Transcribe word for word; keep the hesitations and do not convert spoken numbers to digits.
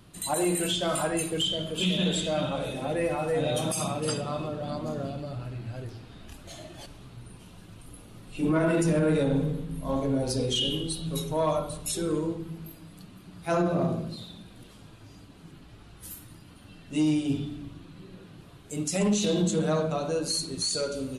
Hare Krishna, Hare Krishna, Krishna Krishna, Hare Hare, Hare Rama, Hare Rama, Rama Rama, Hare Hare. Humanitarian organizations purport to help others. The intention to help others is certainly